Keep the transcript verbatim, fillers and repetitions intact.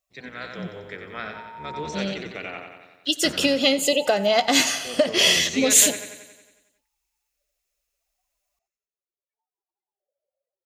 ってるなと思うけど、まあ、まあどうせ飽きるから、いつ急変するかね。もうす